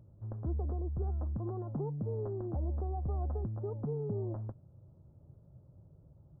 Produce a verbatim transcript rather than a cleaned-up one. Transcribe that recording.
Dulce deliciosa como una cookie. Hoy estoy a fuego, soy Chucky.